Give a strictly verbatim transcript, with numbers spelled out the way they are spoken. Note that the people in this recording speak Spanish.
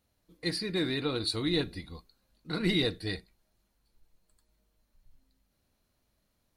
Es heredero del soviético. ¡Ríete!